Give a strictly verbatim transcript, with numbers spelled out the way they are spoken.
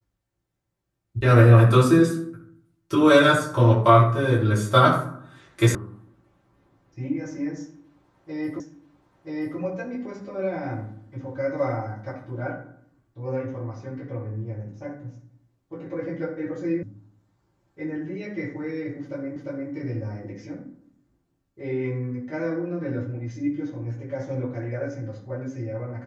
Ya veo, entonces tú eras como parte del staff que... Sí, así es. Eh, como tal, mi puesto era enfocado a capturar toda la información que provenía de las actas. Porque, por ejemplo, el procedimiento en el día que fue justamente de la elección, en cada uno de los municipios, o en este caso localidades en los cuales se llevaban a